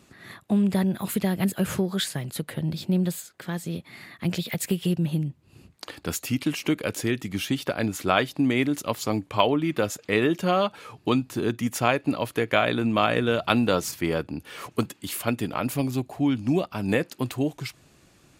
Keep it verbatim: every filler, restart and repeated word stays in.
um dann auch wieder ganz euphorisch sein zu können. Ich nehme das quasi eigentlich als gegeben hin. Das Titelstück erzählt die Geschichte eines leichten Mädels auf Sankt Pauli, das älter und äh, die Zeiten auf der geilen Meile anders werden. Und ich fand den Anfang so cool, nur Annette und hochgesprochen